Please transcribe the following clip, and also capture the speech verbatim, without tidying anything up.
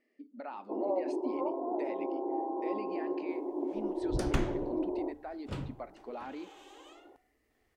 Bravo, non ti astieni, deleghi. Deleghi anche minuziosamente, con tutti i dettagli e tutti i particolari.